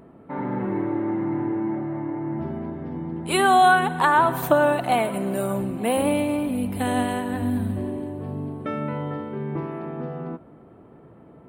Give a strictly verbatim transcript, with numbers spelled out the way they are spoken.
You're Alpha and Omega.